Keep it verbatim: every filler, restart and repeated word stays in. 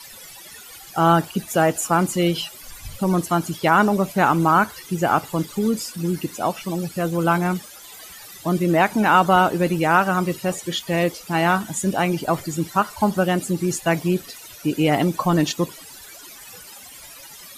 Äh, gibt seit zwanzig, fünfundzwanzig Jahren ungefähr am Markt, diese Art von Tools. Louis gibt's auch schon ungefähr so lange. Und wir merken aber, über die Jahre haben wir festgestellt, naja, es sind eigentlich auf diesen Fachkonferenzen, die es da gibt, die E R M-Con in Stuttgart,